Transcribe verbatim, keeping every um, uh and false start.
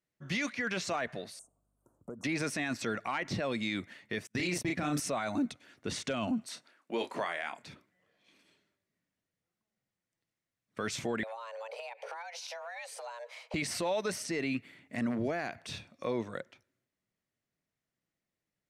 rebuke your disciples. But Jesus answered, I tell you, if these become silent, the stones will cry out. Verse forty-one, when he approached Jerusalem, he saw the city and wept over it,